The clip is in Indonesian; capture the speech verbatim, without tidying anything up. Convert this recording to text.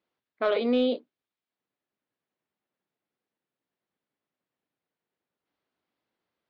Kalau ini